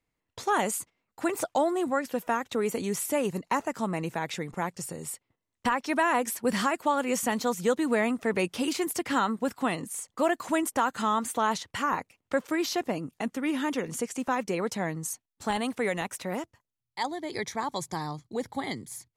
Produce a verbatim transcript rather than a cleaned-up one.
Plus, Quince only works with factories that use safe and ethical manufacturing practices. Pack your bags with high-quality essentials you'll be wearing for vacations to come with Quince. Go to quince.com slash pack for free shipping and three sixty-five day returns. Planning for your next trip? Elevate your travel style with Quince.